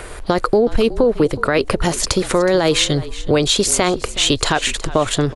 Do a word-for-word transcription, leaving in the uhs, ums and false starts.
Like all people with a great capacity for elation, when she sank, she touched the bottom.